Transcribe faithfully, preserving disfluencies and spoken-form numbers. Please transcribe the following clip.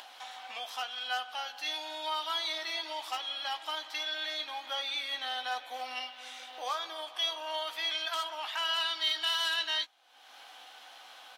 مخلقة وغير مخلقة لنبين لكم ونقر في الأرحام ما